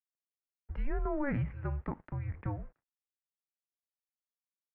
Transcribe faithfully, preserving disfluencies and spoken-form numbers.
Do you know where is Lengkok Tujuh?